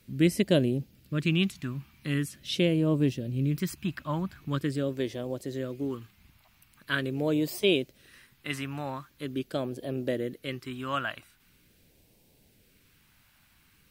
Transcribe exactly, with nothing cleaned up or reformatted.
basically what you need to do is share your vision. You need to speak out what is your vision, what is your goal. And the more you say it, is the more it becomes embedded into your life.